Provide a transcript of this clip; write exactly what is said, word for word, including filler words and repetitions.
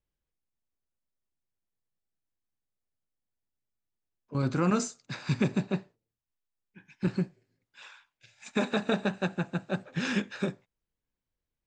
¿O de Tronos?